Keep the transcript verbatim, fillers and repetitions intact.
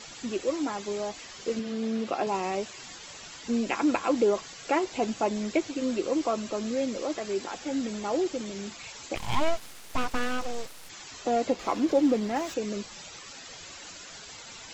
giữa mà vừa um, gọi là đảm bảo được các thành phần chất dinh dưỡng còn còn nguyên nữa. Tại vì bản thân mình nấu thì mình sẽ ta ta uh, thực phẩm của mình á thì mình